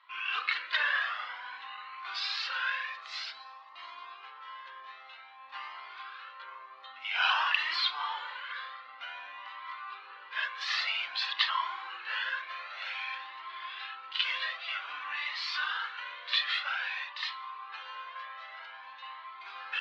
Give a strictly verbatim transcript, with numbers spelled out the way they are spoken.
looking down the sights. Your heart is swollen, and the seams are torn, and they're giving you a reason to fight.